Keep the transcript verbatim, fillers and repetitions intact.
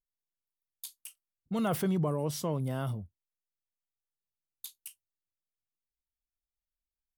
Mụ na Femi gbara ọsọ ụnyaahụ.